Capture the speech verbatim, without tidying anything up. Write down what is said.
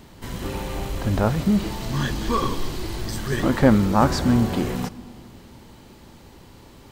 Den darf ich nicht? Okay, Marksman geht.